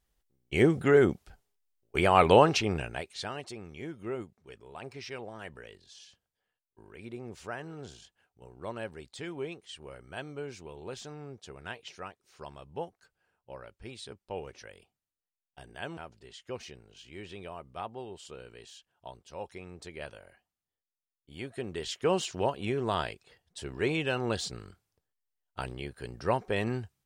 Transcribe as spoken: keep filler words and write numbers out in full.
New group. We are launching an exciting new group with Lancashire Libraries. Reading Friends will run every two weeks where members will listen to an extract from a book or a piece of poetry, and then have discussions using our Babbel service on Talking Together. You can discuss what you like to read and listen, and you can drop in